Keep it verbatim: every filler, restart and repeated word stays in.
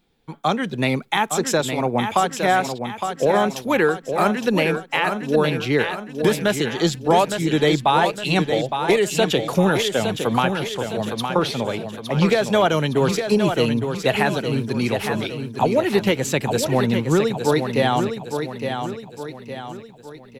under the name at Success one oh one Podcast or on Twitter under the name at Warren Jarrett. This message is brought to you today by Ample. It is such a cornerstone for my performance personally. And you guys know I don't endorse anything that hasn't moved the needle for me. I wanted to take a second this morning and really break down